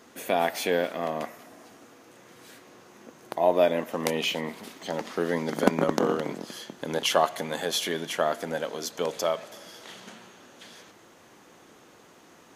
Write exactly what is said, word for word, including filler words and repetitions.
facts yet. Uh, all that information, kind of proving the V I N number and, and the truck and the history of the truck and that it was built up